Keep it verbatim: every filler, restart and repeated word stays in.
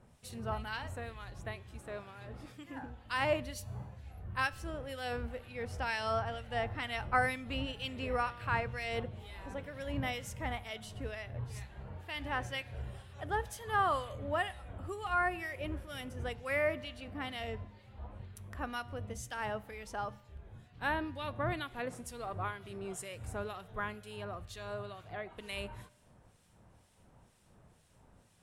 on that so much. Thank you so much. Yeah. I just absolutely love your style. I love the kind of R and B indie rock hybrid. Yeah. There's like a really nice kind of edge to it. Which is fantastic. I'd love to know what who are your influences? Like, where did you kind of come up with this style for yourself? Um, well, growing up, I listened to a lot of R and B music. So a lot of Brandy, a lot of Joe, a lot of Eric Benet.